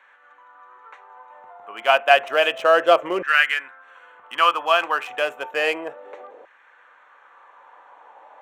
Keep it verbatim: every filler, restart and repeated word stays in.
But we got that dreaded charge off Moondragon. You know, the one where she does the thing?